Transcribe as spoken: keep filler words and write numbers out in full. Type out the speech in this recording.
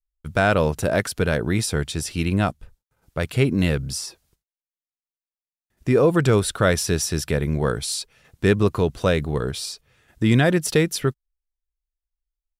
The battle to expedite research is heating up, by Kate Knibbs. The overdose crisis is getting worse, biblical plague worse. The United States